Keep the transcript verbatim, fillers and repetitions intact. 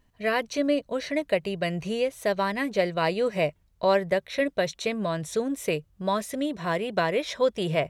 राज्य में उष्णकटिबंधीय सवाना जलवायु है और दक्षिण पश्चिम मानसून से मौसमी भारी बारिश होती है।